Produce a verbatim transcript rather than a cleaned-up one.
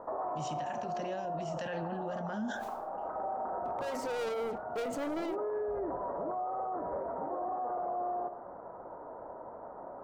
visitar? ¿Te gustaría visitar algún lugar más? Pues eh, pensando en